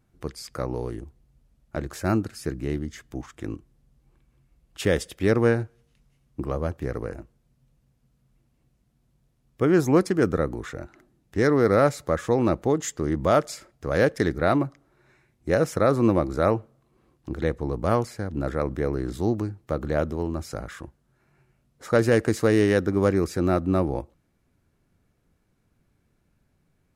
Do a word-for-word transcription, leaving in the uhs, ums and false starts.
под скалою. Александр Сергеевич Пушкин. Часть первая, глава первая. Повезло тебе, дорогуша. Первый раз пошел на почту, и бац, твоя телеграмма. Я сразу на вокзал. Глеб улыбался, обнажал белые зубы, поглядывал на Сашу. С хозяйкой своей я договорился на одного.